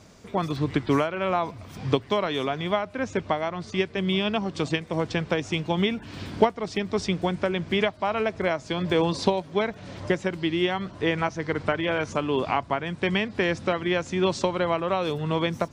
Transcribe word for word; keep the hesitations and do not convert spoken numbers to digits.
Cuando su titular era la doctora Yolani Batres, se pagaron siete millones ochocientos ochenta y cinco mil cuatrocientos cincuenta lempiras para la creación de un software que serviría en la Secretaría de Salud. Aparentemente, esto habría sido sobrevalorado en un noventa por ciento.